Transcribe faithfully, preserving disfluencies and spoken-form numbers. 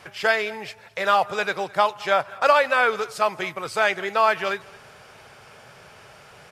A change in our political culture, and I know that some people are saying to me, Nigel, it's